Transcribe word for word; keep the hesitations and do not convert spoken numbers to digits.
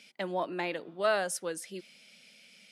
And what made it worse was he